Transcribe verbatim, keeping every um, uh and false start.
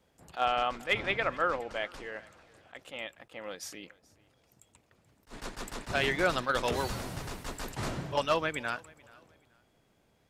Um, they they got a murder hole back here. I can't I can't really see. Uh, you're good on the murder hole. We're well, no, maybe not.